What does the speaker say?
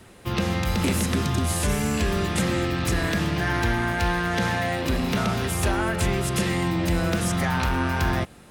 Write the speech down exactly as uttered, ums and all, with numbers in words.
It's good to see you dream tonight when all the stars drift in your sky.